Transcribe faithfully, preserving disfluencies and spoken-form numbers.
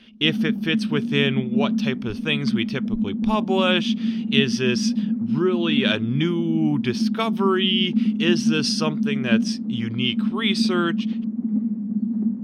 if it fits within what type of things we typically publish. Is this really a new discovery? Is this something that's unique research?